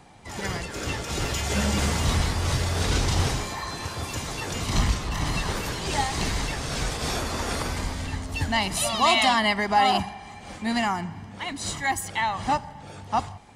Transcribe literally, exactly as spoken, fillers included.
Never mind. Nice. Oh, well man. done, everybody. Oh. Moving on. I am stressed out. Up, up.